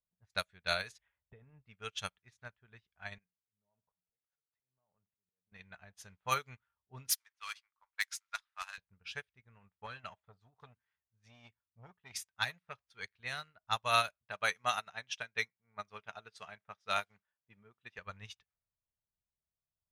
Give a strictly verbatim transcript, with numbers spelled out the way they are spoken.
dafür da ist. Denn die Wirtschaft ist natürlich ein enorm komplexes Thema und wir werden in einzelnen Folgen uns mit solchen komplexen Sachverhalten beschäftigen und wollen auch versuchen, sie möglichst einfach zu erklären, aber dabei immer an Einstein denken, man sollte alles so einfach sagen wie möglich, aber nicht